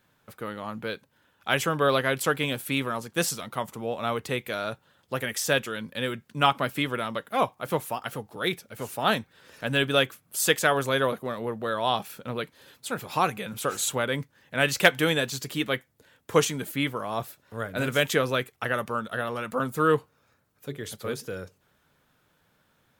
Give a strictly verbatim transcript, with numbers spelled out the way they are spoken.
going on, but I just remember like I'd start getting a fever and I was like, this is uncomfortable, and I would take a like an Excedrin and it would knock my fever down. I'm like, oh, I feel fine. I feel great. I feel fine. And then it'd be like six hours later, like when it would wear off, and I'm like, I'm starting to feel hot again. I'm starting sweating, and I just kept doing that just to keep like pushing the fever off. Right. And then eventually I was like, I gotta burn. I gotta let it burn through. I think you're supposed to